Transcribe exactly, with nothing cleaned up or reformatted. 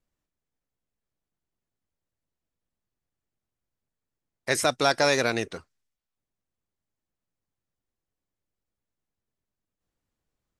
Esa placa de granito.